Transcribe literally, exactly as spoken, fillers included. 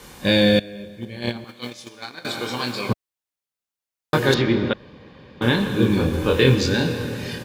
Eh, primer amb Antoni Siurana, després amb Àngel. Que hagi vingut, eh? Fa temps, eh?